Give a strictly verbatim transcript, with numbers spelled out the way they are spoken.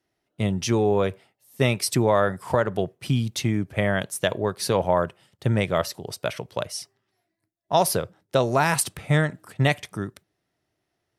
enjoy, thanks to our incredible P two parents that work so hard to make our school a special place. Also, the last Parent Connect group